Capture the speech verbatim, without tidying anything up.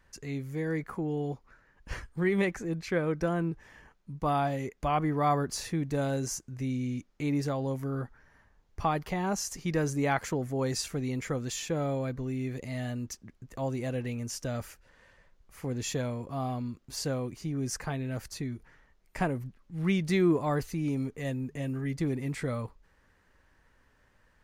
A very cool remix intro done by Bobby Roberts, who does the eighties All Over podcast. He does the actual voice for the intro of the show, I believe, and all the editing and stuff for the show. Um, so he was kind enough to kind of redo our theme and, and redo an intro.